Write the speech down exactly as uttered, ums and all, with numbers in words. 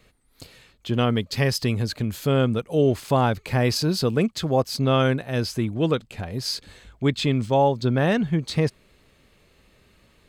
Genomic testing has confirmed that all five cases are linked to what's known as the Woollett case, which involved a man who tested